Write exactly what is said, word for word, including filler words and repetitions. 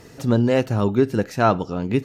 تمنيتها وقلت لك سابقا، قلت